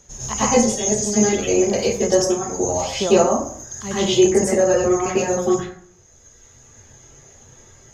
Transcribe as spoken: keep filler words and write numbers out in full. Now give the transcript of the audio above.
I had decided this was my dream that if it does not go off here, I'd reconsider whether or not we have a function.